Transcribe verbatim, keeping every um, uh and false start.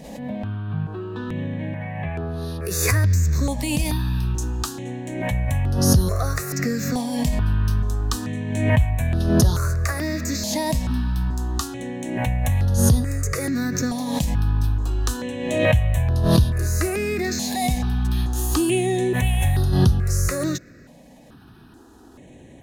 Ich hab's probiert, so oft gewollt, doch alte Schatten sind immer dort. Jeder Schritt fiel mir so